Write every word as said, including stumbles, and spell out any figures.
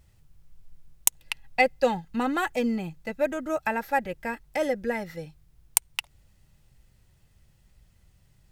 Etɔ̃, mama ene, teƒeɖoɖo alafa ɖeka, ele blaeve.